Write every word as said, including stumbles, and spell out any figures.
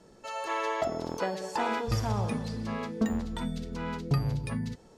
The Sound Sounds.